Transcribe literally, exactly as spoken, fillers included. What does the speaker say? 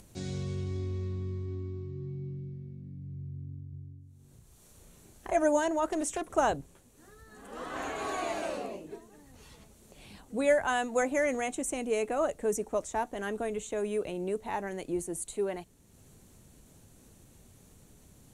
Hi everyone, welcome to Strip Club. Hi. We're, um, we're here in Rancho San Diego at Cozy Quilt Shop, and I'm going to show you a new pattern that uses two and a